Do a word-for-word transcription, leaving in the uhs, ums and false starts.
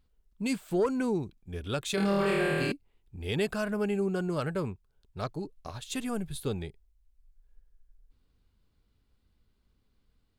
నీ ఫోన్ను నిర్లక్ష్యంగా పడేయడానికి నేనే కారణమని నువ్వు నన్ను అనడం నాకు ఆశ్చర్యమనిపిస్తోంది.